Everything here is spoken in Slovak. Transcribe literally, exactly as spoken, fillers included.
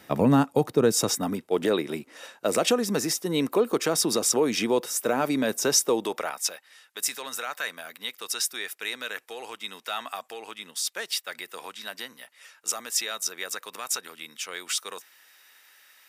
a vlna, o ktoré sa s nami podelili. A začali sme zistením, koľko času za svoj život strávime cestou do práce. Veď si to len zrátajme, ak niekto cestuje v priemere pol hodinu tam a pol hodinu späť, tak je to hodina denne. Za mesiac viac ako dvadsať hodín, čo je už skoro